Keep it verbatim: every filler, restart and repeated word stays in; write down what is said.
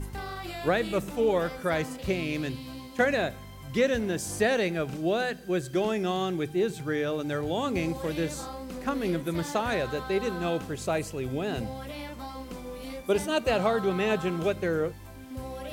right before Christ came and trying to get in the setting of what was going on with Israel and their longing for this coming of the Messiah that they didn't know precisely when. But it's not that hard to imagine what their